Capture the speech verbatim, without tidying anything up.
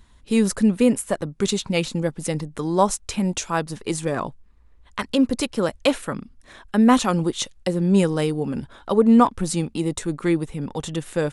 He was convinced that the British nation represented the lost ten tribes of Israel, and in particular Ephraim, a matter on which, as a mere laywoman, I would not presume either to agree with him or to defer